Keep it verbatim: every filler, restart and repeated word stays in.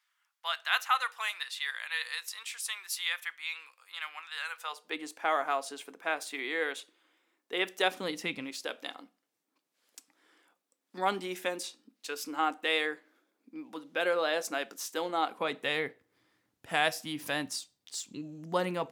But that's how they're playing this year, and it, it's interesting to see after being, you know, one of the N F L's biggest powerhouses for the past two years, they have definitely taken a step down. Run defense, just not there. Was better last night, but still not quite there. Pass defense, letting up